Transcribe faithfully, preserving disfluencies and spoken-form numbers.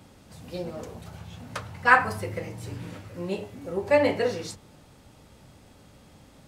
Ginju ruka. Kako se kreće? Ruka ne držiš.